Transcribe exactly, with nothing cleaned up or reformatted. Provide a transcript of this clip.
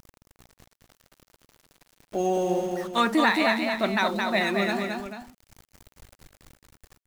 Ồ, ôi thế là em tuần nào cũng về luôn đó.